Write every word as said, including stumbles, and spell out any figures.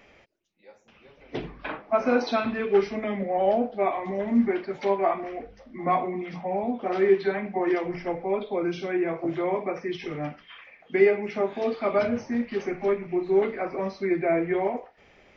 پس از چندی قشون موآب و عمون به اتفاق معونی‌ها برای جنگ با یهوشافاط پادشاه یهودا بسیج شدند. به یهوشافاط خبر رسید که سپاهی بزرگ از آن سوی دریا